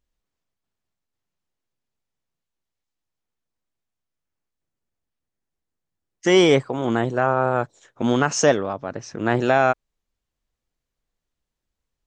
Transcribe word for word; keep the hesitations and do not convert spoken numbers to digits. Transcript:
Sí, es como una isla, como una selva, parece, una isla.